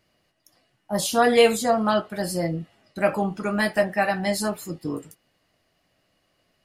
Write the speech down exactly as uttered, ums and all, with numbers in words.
Això alleuja el mal present, però compromet encara més el futur.